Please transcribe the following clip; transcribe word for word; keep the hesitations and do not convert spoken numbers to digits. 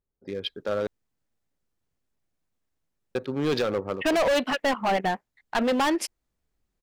দিয়ে আসবে তার আগে তুমিও জানো ভালো শোনো ওইভাবে হয় না আমি মানছি